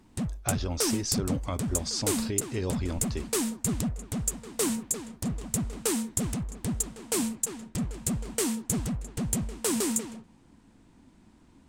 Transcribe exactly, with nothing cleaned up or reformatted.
Agencé selon un plan centré et orienté.